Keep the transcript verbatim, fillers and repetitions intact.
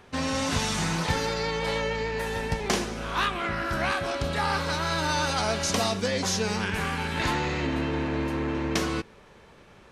Starvation.